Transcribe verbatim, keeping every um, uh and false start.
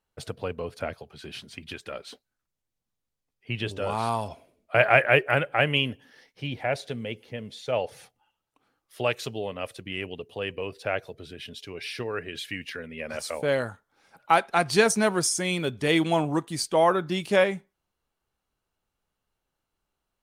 to play both tackle positions. He just does. He just does. Wow. I, I, I, I mean, he has to make himself flexible enough to be able to play both tackle positions to assure his future in the N F L. That's fair. I, I just never seen a day one rookie starter, D K.